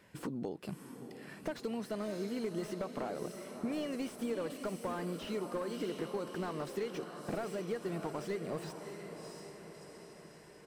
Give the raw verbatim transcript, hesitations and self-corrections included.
футболки. Так что мы установили для себя правило: не инвестировать в компании, чьи руководители приходят к нам навстречу разодетыми по последней офисной